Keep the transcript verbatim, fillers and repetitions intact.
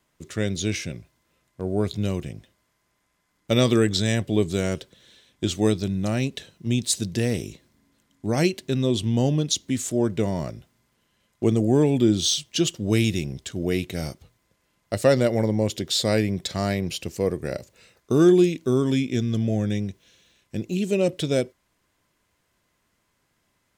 of transition are worth noting. Another example of that is where the night meets the day, right in those moments before dawn, when the world is just waiting to wake up. I find that one of the most exciting times to photograph. Early, early in the morning, and even up to that